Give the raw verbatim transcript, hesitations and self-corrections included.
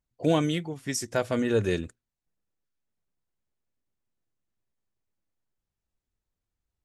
Com um amigo visitar a família dele.